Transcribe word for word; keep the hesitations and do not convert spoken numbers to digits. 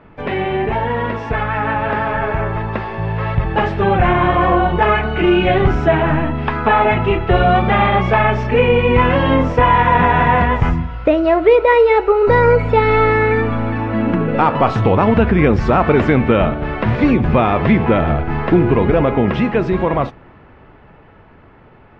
Pastoral da Criança, para que todas as crianças tenham vida em abundância. A Pastoral da Criança apresenta Viva a Vida, um programa com dicas e informações.